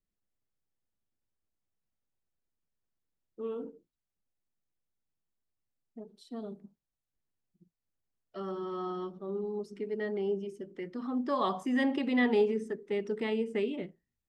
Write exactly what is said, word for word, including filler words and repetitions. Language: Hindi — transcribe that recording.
हम्म। अच्छा। आ, हम उसके बिना नहीं जी सकते तो हम तो ऑक्सीजन के बिना नहीं जी सकते, तो क्या ये सही है?